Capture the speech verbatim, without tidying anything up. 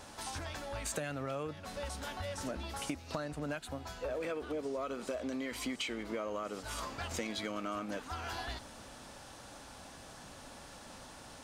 stay on the road, keep playing for the next one. Yeah, we have we have a lot of that in the near future. We've got a lot of things going on that